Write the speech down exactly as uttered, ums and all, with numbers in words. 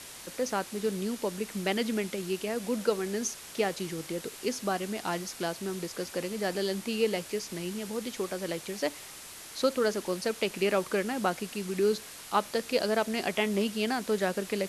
सकता है। साथ में जो न्यू पब्लिक मैनेजमेंट है ये क्या है, गुड गवर्नेंस क्या चीज़ होती है, तो इस बारे में आज इस क्लास में हम डिस्कस करेंगे। ज़्यादा लेंथी ये लेक्चर्स नहीं है, बहुत ही छोटा सा लेक्चर्स है। सो थोड़ा सा कॉन्सेप्ट है क्लियर आउट करना है। बाकी की वीडियोस आप तक के अगर आपने अटेंड नहीं किए ना तो जाकर के